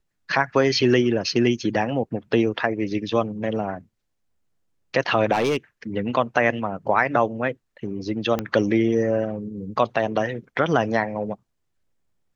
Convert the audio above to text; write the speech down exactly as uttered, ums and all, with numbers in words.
Khác với Silly là Silly chỉ đánh một mục tiêu thay vì Dinh Duân, nên là cái thời đấy ấy, những content mà quái đông ấy thì Dinh Duân clear những content đấy rất là nhanh không ạ.